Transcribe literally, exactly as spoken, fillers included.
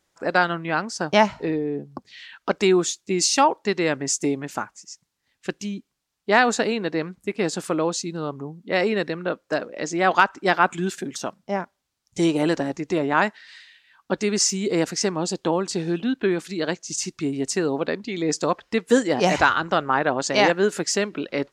at der er nogle nuancer. Ja. Øh, og det er jo det er sjovt, det der med stemme faktisk. Fordi jeg er jo så en af dem, det kan jeg så få lov at sige noget om nu. Jeg er en af dem, der, der altså jeg er jo ret, jeg er ret lydfølsom. Ja. Det er ikke alle, der er, det er der jeg. Og det vil sige, at jeg for eksempel også er dårlig til at høre lydbøger, fordi jeg rigtig tit bliver irriteret over, hvordan de er læst op. Det ved jeg, ja. At der er andre end mig, der også er. Ja. Jeg ved for eksempel, at